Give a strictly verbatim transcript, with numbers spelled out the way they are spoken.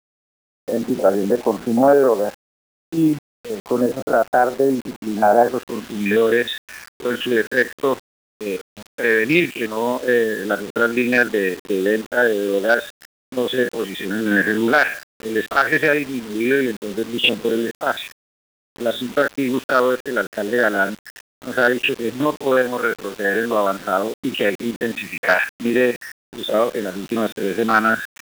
en situación de consumo de drogas y eh, con eso tratar de disciplinar a esos consumidores con su efecto, eh, prevenir que no eh, las otras líneas de, de venta de drogas no se posicionen en ese lugar. El espacio se ha disminuido y entonces luchan por el espacio. El asunto aquí, Gustavo, es que el alcalde Galán nos ha dicho que no podemos retroceder en lo avanzado y que hay que intensificar. Mire, Gustavo, que en las últimas tres semanas